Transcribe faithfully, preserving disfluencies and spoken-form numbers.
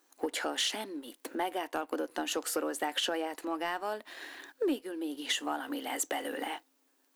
hogyha a semmit megátalkodottan sokszorozzák saját magával, végül mégis valami lesz belőle.